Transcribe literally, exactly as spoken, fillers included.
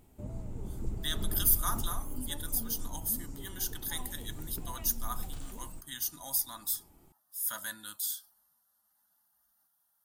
Der Begriff Radler wird inzwischen auch für Biermischgetränke im nicht deutschsprachigen europäischen Ausland verwendet.